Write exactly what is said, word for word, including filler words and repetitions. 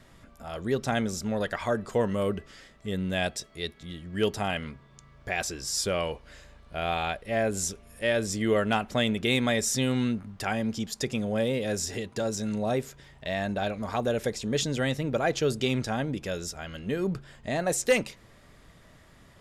Uh, real-time is more like a hardcore mode in that it real-time passes. So uh, as as you are not playing the game, I assume time keeps ticking away as it does in life, and I don't know how that affects your missions or anything, but I chose game time because I'm a noob and I stink.